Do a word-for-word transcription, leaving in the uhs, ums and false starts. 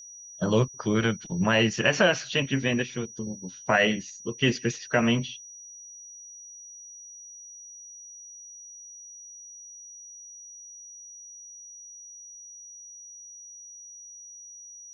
É loucura, pô. Mas essa assistente de venda, show, tu faz o que especificamente?